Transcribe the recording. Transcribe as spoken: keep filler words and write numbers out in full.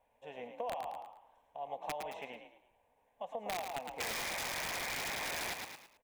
主人とはもう顔見知り、まあ、そんな関係です。